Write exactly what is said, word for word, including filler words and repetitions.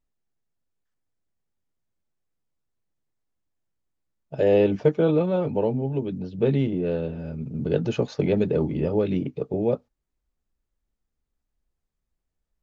آه، الفكرة اللي أنا مروان بابلو بالنسبة لي آه، بجد شخص جامد أوي. هو ليه هو